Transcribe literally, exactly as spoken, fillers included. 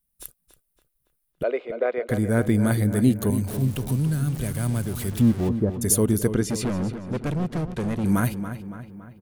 La legendaria calidad de imagen de Nikon, junto con una amplia gama de objetivos y accesorios de precisión, le permite obtener imagen